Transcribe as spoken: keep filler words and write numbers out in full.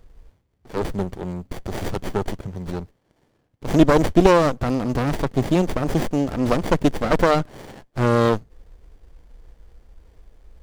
aufnimmt und das ist halt schwer zu kompensieren. Das sind die beiden Spiele dann am Donnerstag, den vierundzwanzigsten Am Samstag geht es weiter. Äh,